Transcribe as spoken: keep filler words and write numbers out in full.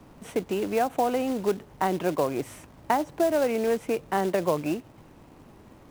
City, we are following good andragogies. As per our university andragogy,